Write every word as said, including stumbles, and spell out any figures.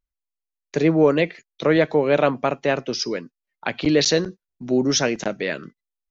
Tribu honek Troiako Gerran parte hartu zuen, Akilesen buruzagitzapean.